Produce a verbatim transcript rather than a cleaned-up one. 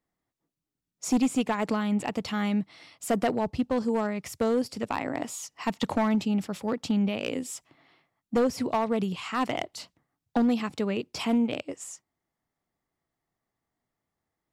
C D C guidelines at the time said that while people who are exposed to the virus have to quarantine for fourteen days, those who already have it only have to wait ten days.